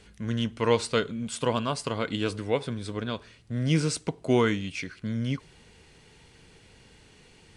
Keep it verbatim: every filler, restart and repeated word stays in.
Мені просто строго-настрого, і я здивувався, мені забороняли ні заспокоюючих, ні